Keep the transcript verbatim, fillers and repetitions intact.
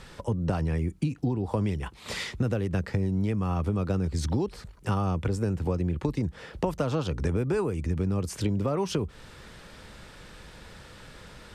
oddania i uruchomienia. Nadal jednak nie ma wymaganych zgód, a prezydent Władimir Putin powtarza, że gdyby były i gdyby Nord Stream dwa ruszył,